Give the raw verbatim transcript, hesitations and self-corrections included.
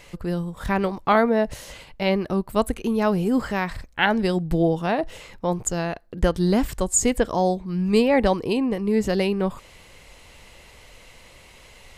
ik wil gaan omarmen. En ook wat ik in jou heel graag aan wil boren. Want uh, dat lef, dat zit er al meer dan in. En nu is alleen nog